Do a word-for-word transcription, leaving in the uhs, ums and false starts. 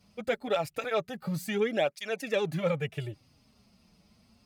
ମୁଁ ତାକୁ ରାସ୍ତାରେ ଅତି ଖୁସି ହୋଇ ନାଚି ନାଚି ଯାଉଥିବାର ଦେଖିଲି।